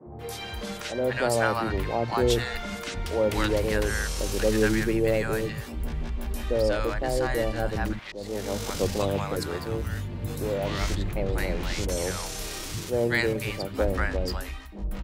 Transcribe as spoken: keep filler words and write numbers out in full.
I know it's, I know not, it's not a lot of people watch, watch it, it, or the, or the other, other like the W W E video, video I did. So, so I decided to have, have a new Pokemon Let's Play over, where I'm just gonna be playing, like, you know, random games with my friends, like